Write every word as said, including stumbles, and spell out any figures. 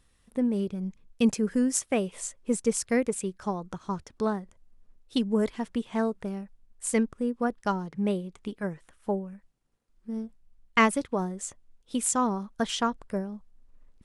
the maiden, into whose face his discourtesy called the hot blood. He would have beheld there simply what God made the earth for. As it was, he saw a shop girl.